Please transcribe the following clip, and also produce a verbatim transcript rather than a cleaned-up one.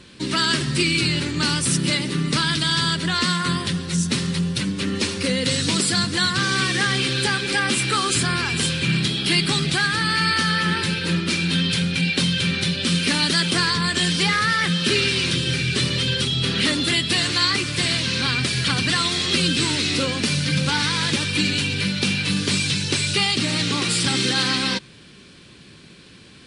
Partir más que palabras. Queremos hablar, hay tantas cosas que contar. Cada tarde aquí, entre tema y tema, habrá un minuto para ti. Queremos hablar.